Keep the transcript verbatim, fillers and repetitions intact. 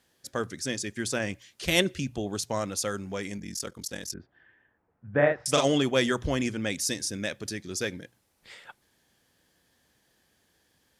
It's perfect sense. If you're saying, can people respond a certain way in these circumstances? That's the only way your point even made sense in that particular segment.